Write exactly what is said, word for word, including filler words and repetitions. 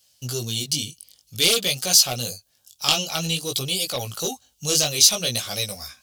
गोमोयो दि बे बेंकआ सानो आं आंनि गथ'नि एकाउन्टखौ मोजाङै सामलायनो हानाय नङा।